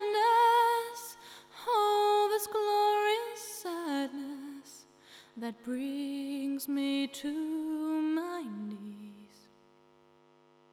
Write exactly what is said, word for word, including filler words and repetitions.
sadness, oh, this glorious sadness that brings me to my knees.